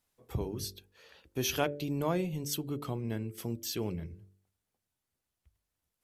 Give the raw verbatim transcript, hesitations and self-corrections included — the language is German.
Post beschreibt die neu hinzugekommenen Funktionen.